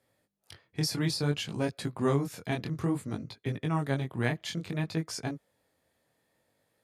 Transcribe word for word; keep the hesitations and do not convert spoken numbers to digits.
His research led to growth and improvement in inorganic reaction kinetics and